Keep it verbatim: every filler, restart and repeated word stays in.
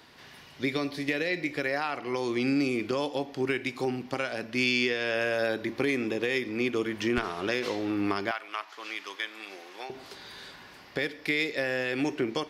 Vi consiglierei di crearlo in nido oppure di, di, eh, di prendere il nido originale o un, magari un altro nido che è nuovo, perché è molto importante